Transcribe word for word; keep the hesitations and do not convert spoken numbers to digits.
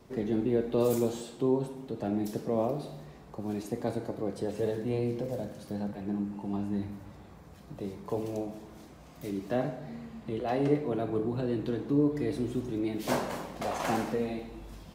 Que yo envío todos los tubos totalmente probados, como en este caso que aproveché de hacer el videito para que ustedes aprendan un poco más de, de cómo evitar el aire o la burbuja dentro del tubo, que es un sufrimiento bastante